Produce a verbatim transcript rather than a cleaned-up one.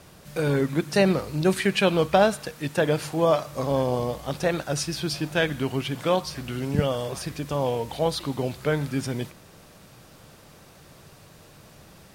Euh, le thème No Future, No Past est à la fois un, un thème assez sociétal de Roger Gord. C'est devenu un, c'était un grand slogan punk des années